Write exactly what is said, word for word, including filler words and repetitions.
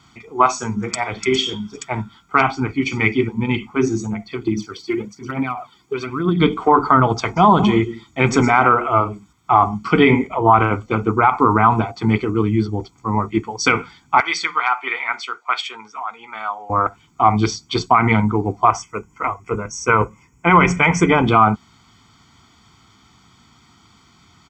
lessons and annotations, and perhaps in the future make even mini quizzes and activities for students. Because right now there's a really good core kernel technology, and it's a matter of um, putting a lot of the, the wrapper around that to make it really usable to, for more people. So I'd be super happy to answer questions on email, or um, just just find me on Google Plus for for, for this. So anyways, thanks again, John.